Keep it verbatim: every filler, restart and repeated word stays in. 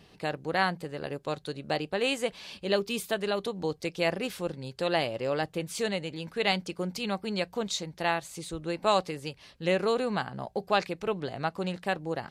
carburante dell'aeroporto di Bari Palese e l'autista dell'autobotte che ha rifornito l'aereo. L'attenzione degli inquirenti continua quindi a concentrarsi su due ipotesi: l'errore umano o qualche problema con il carburante.